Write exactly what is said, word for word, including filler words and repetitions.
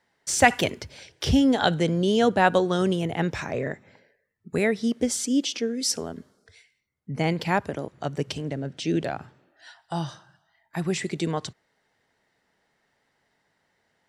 Second, king of the Neo-Babylonian Empire, where he besieged Jerusalem, then capital of the kingdom of Judah. Oh, I wish we could do multiple.